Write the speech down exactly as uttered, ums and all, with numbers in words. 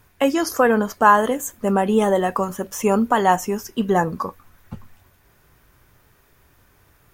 Ellos fueron los padres de María de la Concepción Palacios y Blanco.